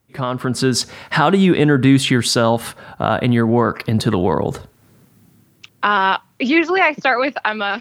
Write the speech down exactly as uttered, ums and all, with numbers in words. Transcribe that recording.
conferences. How do you introduce yourself uh, and your work into the world? Uh, usually I start with, I'm a